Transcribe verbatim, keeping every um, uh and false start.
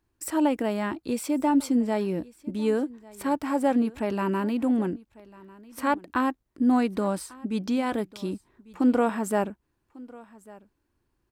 सालायग्राया एसे दामसिन जायो बियो सात हाजारनिफ्राय लानानै दंमोन, सात आट नय दस बिदि आरोखि फन्द्र हाजार।